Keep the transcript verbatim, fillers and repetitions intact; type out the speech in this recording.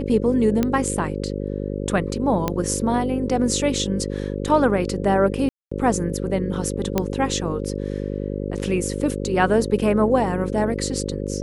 people knew them by sight. Twenty more, with smiling demonstrations, tolerated their occasional presence within hospitable thresholds. At least fifty others became aware of their existence.